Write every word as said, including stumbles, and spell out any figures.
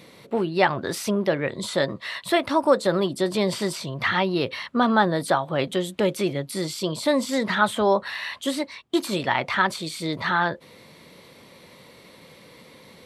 不一样的新的人生，所以透过整理这件事情，他也慢慢的找回就是对自己的自信，甚至他说就是一直以来他其实他